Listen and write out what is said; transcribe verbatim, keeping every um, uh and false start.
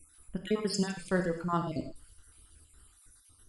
but there was no further comment.